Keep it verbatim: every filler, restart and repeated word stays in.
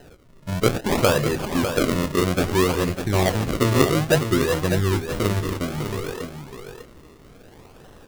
Bevor